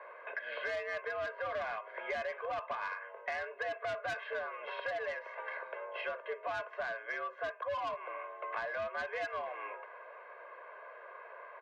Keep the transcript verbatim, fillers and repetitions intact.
Женя Белозеров, Ярик Лапа, эн дэ Production, Шелест, Четкий Паца, Вилсаком, Алена Венум.